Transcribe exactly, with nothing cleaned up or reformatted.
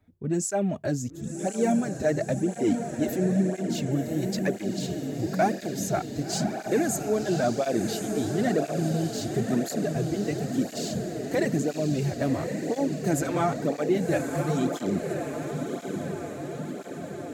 wajen samun arziki har ya manta da abin da ya fi muhimmanci wajen ya ci abinci. Buƙatarsa ta ci. Darasin wannan labarin shi ne yana da muhimmanci ka gamsu da abin da kake da shi. Kada ka zama mai haɗama ko ka zama kamar yadda Kare yake yi.